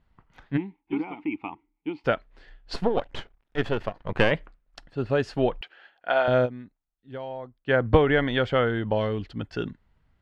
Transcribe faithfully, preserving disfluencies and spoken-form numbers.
Mm, just det. FIFA. Just det. Svårt i FIFA. Okej. Okay. FIFA är svårt. Um, jag börjar med, jag kör ju bara Ultimate Team.